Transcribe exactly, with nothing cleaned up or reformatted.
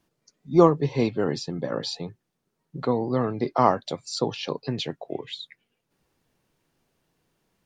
Your behavior is embarrassing. Go learn the art of social intercourse.